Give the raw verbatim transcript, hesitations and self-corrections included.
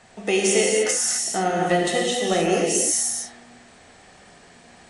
Basics uh, vintage lace.